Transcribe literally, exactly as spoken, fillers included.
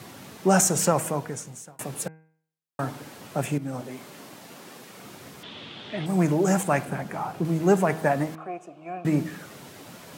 Less of self-focus and self-obsession, more of humility. And when we live like that, God, when we live like that, and it creates a unity